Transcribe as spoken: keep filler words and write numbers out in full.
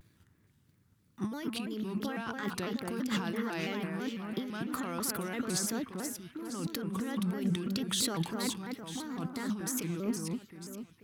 মই কিনিবৰ পৰা আটাইতকৈ ভাল পাই ইমান খৰচ কৰাৰ পিছত নতুন ঘৰত বৈদ্যুতিক চক হতাশ হৈছিলোঁ।